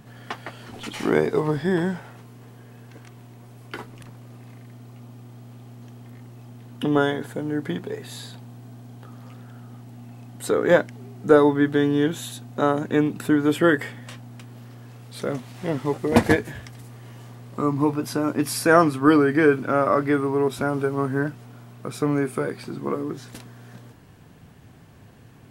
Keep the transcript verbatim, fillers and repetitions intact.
Just right over here. My Fender P-Bass. So yeah, that will be being used uh, in through this rig. So yeah, hope you like it. Um, hope it sound it sounds really good. Uh, I'll give a little sound demo here of some of the effects. Is what I was